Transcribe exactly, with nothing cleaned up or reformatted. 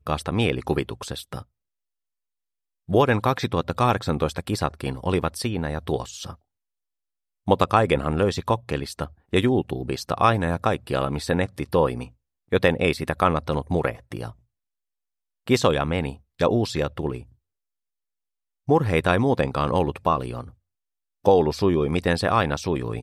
voimakkaasta mielikuvituksesta. Vuoden kaksituhattakahdeksantoista kisatkin olivat siinä ja tuossa. Mutta kaikenhan löysi kokkelista ja YouTubesta aina ja kaikkialla, missä netti toimi, joten ei sitä kannattanut murehtia. Kisoja meni ja uusia tuli. Murheita ei muutenkaan ollut paljon. Koulu sujui, miten se aina sujui,